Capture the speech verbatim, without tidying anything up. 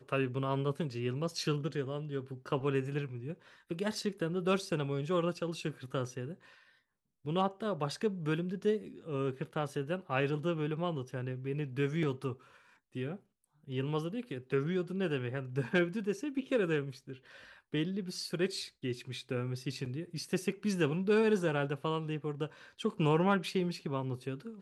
Tabii bunu anlatınca Yılmaz çıldırıyor, lan diyor, bu kabul edilir mi diyor. Ve gerçekten de dört sene boyunca orada çalışıyor kırtasiyede. Bunu hatta başka bir bölümde de e, kırtasiyeden ayrıldığı bölümü anlatıyor. Yani beni dövüyordu diyor. Yılmaz da diyor ki dövüyordu ne demek? Yani dövdü dese bir kere dövmüştür. Belli bir süreç geçmiş dövmesi için diyor. İstesek biz de bunu döveriz herhalde falan deyip orada çok normal bir şeymiş gibi anlatıyordu.